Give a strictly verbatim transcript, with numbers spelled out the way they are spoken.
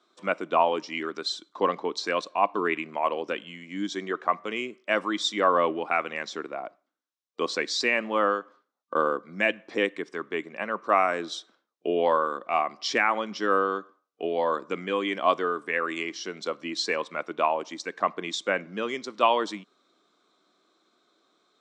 methodology or this quote-unquote sales operating model that you use in your company, every C R O will have an answer to that. They'll say Sandler or MedPick if they're big in enterprise, or um, Challenger, or the million other variations of these sales methodologies that companies spend millions of dollars a year